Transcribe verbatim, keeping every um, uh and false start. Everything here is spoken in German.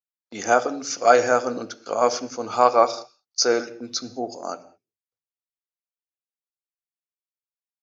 Die Herren, Freiherren und Grafen von Harrach zählten zum Hochadel.